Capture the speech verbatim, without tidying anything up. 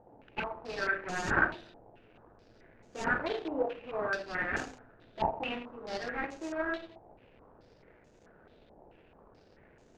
a paragraph. That may be a paragraph. That fancy letter right there.